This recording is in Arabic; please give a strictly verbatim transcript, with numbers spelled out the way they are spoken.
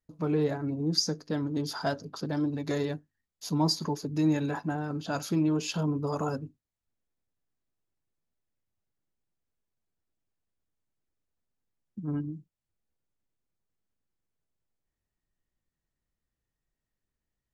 مستقبلية، يعني نفسك تعمل ايه في حياتك في الأيام اللي جاية في مصر وفي الدنيا اللي احنا مش عارفين ايه وشها من ظهرها دي؟ مم.